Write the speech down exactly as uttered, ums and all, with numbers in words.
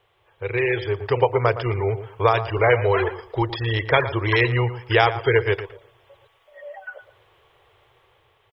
reze kutonga kwe matunu va Julai moyo kuti kadzuru yenyu yakuferefeta.